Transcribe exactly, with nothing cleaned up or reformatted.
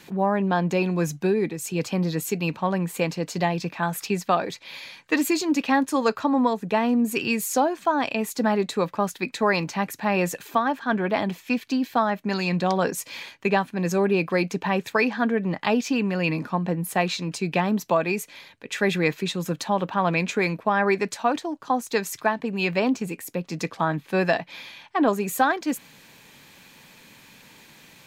Warren Mundine was booed as he attended a Sydney polling centre today to cast his vote. The decision to cancel the Commonwealth Games is so far estimated to have cost Victorian taxpayers five hundred fifty-five million dollars. The government has already agreed to pay three hundred eighty million dollars in compensation to Games bodies, but Treasury officials have told a parliamentary inquiry the total cost of scrapping the event is expected to climb further. And Aussie scientists